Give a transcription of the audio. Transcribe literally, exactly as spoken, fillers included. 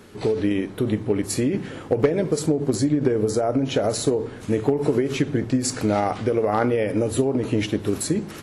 Tudi, tudi policiji. Obenem pa smo opazili, da je v zadnjem času nekoliko večji pritisk na delovanje nadzornih inštitucij.